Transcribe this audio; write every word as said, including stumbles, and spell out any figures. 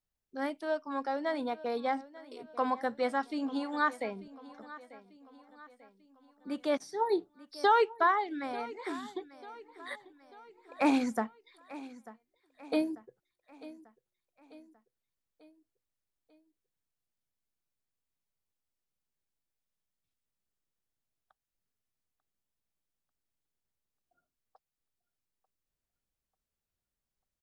No sé si tú ves como que hay una niña que ella eh, como que empieza a fingir un acento. De que soy, soy Palmer. Esa, esa, esa, esa, esa.